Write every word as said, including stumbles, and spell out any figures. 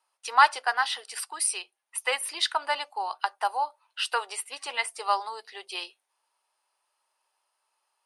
Тематика наших дискуссий стоит слишком далеко от того, что в действительности волнует людей.